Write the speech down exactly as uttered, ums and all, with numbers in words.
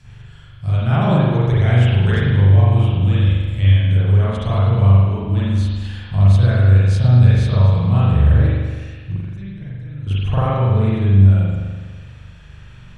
Uh, not only what the guys were bringing, but what was winning. And uh, we always talk about what wins on Saturday and Sunday, so on Monday, right? I think back then it was probably even uh,